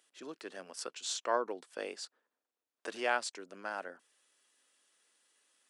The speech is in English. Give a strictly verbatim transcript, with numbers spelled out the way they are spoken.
She looked at him with such a startled face that he asked her the matter.